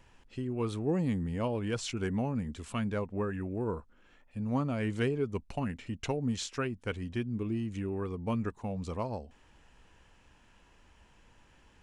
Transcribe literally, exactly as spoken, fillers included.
He was worrying me all yesterday morning to find out where you were, and when I evaded the point, he told me straight that he didn't believe you were the Bundercombes at all.